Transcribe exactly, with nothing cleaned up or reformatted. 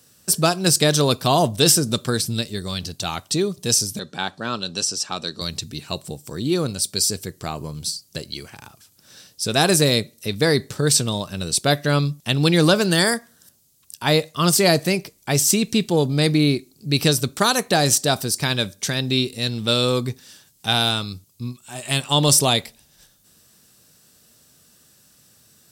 this button to schedule a call, this is the person that you're going to talk to. This is their background, and this is how they're going to be helpful for you and the specific problems that you have. So that is a, a very personal end of the spectrum. And when you're living there, I honestly, I think I see people maybe because the productized stuff is kind of trendy, in vogue, um, and almost like